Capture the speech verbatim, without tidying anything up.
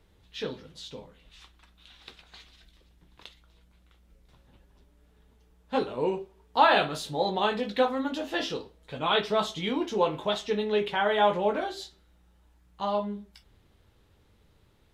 children's story. Hello, I am a small-minded government official. Can I trust you to unquestioningly carry out orders? Um...